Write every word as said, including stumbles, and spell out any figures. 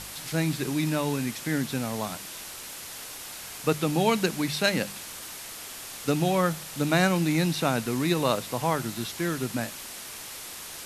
things that we know and experience in our lives. But the more that we say it, the more the man on the inside, the real us, the heart, or the spirit of man,